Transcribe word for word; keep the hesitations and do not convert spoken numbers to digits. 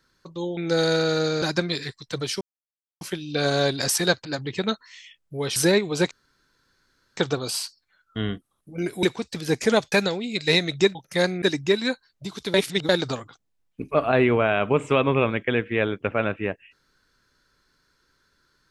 برضه من الأقدم كنت بشوف ال- الأسئلة اللي قبل كده وازاي وذاكر ده بس. امم. واللي واللي كنت بذاكرها بثانوي اللي هي من الجلد وكان للجلية دي كنت بجيب فيه بقى لدرجة. ايوه، بص بقى النقطه اللي بنتكلم فيها اللي اتفقنا فيها.